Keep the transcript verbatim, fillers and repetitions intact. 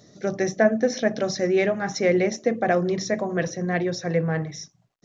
protestantes retrocedieron hacia el este para unirse con mercenarios alemanes.